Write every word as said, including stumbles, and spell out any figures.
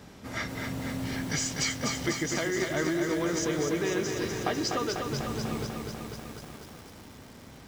Because I really, I really don't want to say what it is. I just know that